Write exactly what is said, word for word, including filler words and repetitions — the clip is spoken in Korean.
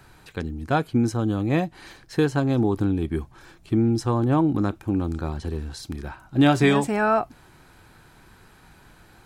시간입니다. 김선영의 세상의 모든 리뷰, 김선영 문화평론가 자리하셨습니다. 안녕하세요. 안녕하세요.